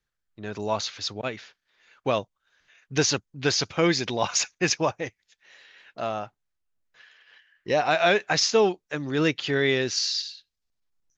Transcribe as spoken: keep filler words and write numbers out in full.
You know, the loss of his wife. Well, the the supposed loss of his wife. Uh, yeah, I, I I still am really curious